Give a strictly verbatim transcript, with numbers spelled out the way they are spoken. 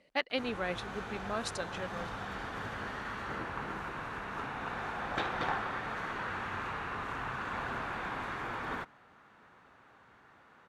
At any rate, it would be most ungenerous.